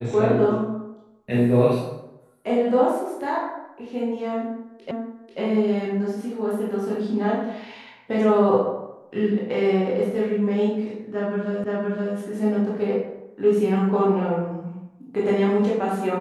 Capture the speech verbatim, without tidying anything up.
acuerdo. Exacto. El dos. El dos está genial. Eh, no sé si jugaste el dos original, pero l- eh, este remake, la verdad es que se nota que lo hicieron con, um, que tenía mucha pasión.